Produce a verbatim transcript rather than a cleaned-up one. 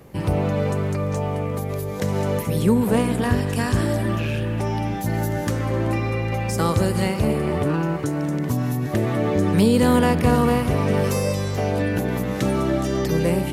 Puis ouvert la cage, sans regret, mis dans la corvette tous les